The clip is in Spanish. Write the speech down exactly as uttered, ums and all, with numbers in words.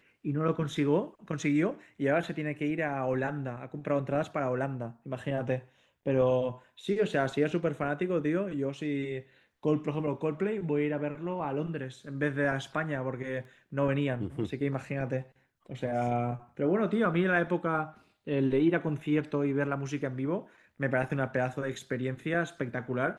y no lo consiguió, consiguió y ahora se tiene que ir a Holanda. Ha comprado entradas para Holanda, imagínate. Pero sí, o sea, si es súper fanático, tío. Yo sí, Col- por ejemplo, Coldplay, voy a ir a verlo a Londres en vez de a España porque no venían. Así que imagínate. O sea, pero bueno, tío, a mí en la época, el de ir a concierto y ver la música en vivo, me parece una pedazo de experiencia espectacular